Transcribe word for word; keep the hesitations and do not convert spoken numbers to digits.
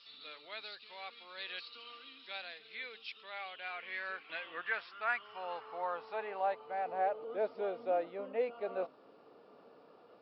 The weather cooperated. Got a huge crowd out here. We're just thankful for a city like Manhattan. This is uh, unique in the